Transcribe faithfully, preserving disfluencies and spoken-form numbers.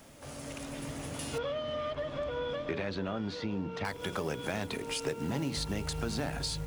It has an unseen tactical advantage that many snakes possess.